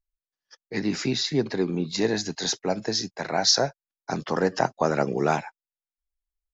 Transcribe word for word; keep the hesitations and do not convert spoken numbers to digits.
Edifici entre mitgeres de tres plantes i terrassa amb torreta quadrangular.